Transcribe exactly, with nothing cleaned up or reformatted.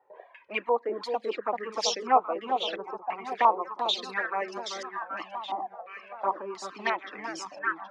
Nie było tej ustawy chyba wyliczeniowej, dlatego to jest ustawa wyliczeniowa i trochę jest inaczej.